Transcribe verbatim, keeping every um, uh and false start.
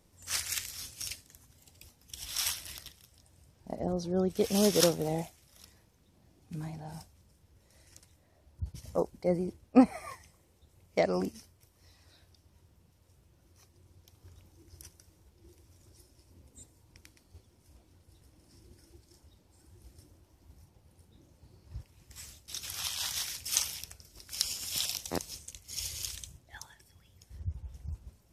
That Elle's really getting with it over there. Milo. Oh, Desi. Gotta leave.